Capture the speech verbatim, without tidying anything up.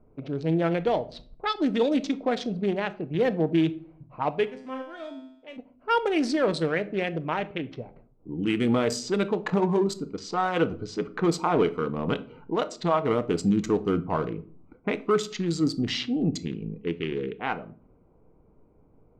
teenagers and young adults. Probably the only two questions being asked at the end will be, how big is my room, and how many zeros are at the end of my paycheck? Leaving my cynical co-host at the side of the Pacific Coast Highway for a moment, let's talk about this neutral third party. Hank first chooses Machine Team, aka Adam.